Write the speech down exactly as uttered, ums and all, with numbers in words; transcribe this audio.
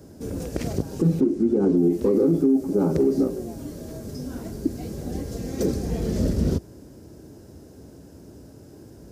Tessék vigyázni, az ajtók záródnak.